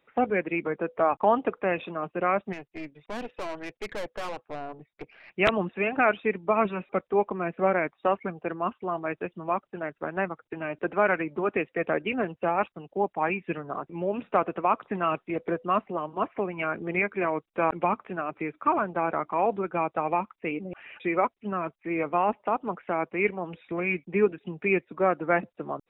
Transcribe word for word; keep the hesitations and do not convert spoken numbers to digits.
sabiedrībai, tad tā kontaktēšanās ar ārstniecības personu ir tikai telefoniski. Ja mums vienkārši ir bažas par to, ka mēs varētu saslimt ar maslām, vai es esmu vakcinēts vai nevakcinēts, tad var arī doties pie tā ģimenes ārsta un kopā izrunāt. Mums tātad vakcinācija pret maslām masliņām ir iekļauta vakcinācijas kalendārā kā obligātā vakcīna. Šī vakcinācija valsts apmaksāta ir mums līdz divdesmit piecu gadu vecumam.